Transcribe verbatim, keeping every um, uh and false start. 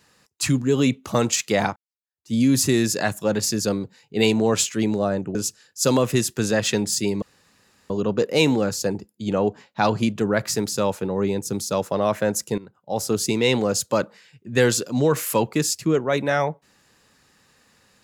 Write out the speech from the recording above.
to really punch gap, to use his athleticism in a more streamlined way. Some of his possessions seem a little bit aimless, and you know how he directs himself and orients himself on offense can also seem aimless, but there's more focus to it right now.